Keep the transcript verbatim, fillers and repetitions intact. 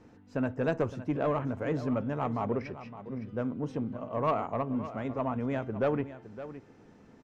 سنه ثلاثة وستين الاول احنا في عز ما بنلعب مع بروشيتش، ده موسم رائع رغم ان الاسماعيلي طبعا يوميها في الدوري